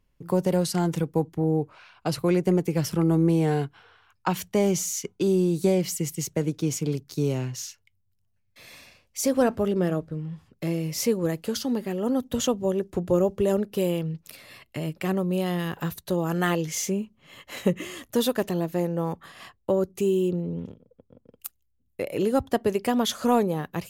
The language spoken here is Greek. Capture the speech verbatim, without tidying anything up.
Ειδικότερα ως άνθρωπο που ασχολείται με τη γαστρονομία, αυτές οι γεύσεις της παιδικής ηλικίας? Σίγουρα πολύ μερόπιμο. Ε, σίγουρα, και όσο μεγαλώνω τόσο πολύ που μπορώ πλέον και ε, κάνω μια αυτοανάλυση, τόσο καταλαβαίνω ότι ε, λίγο από τα παιδικά μας χρόνια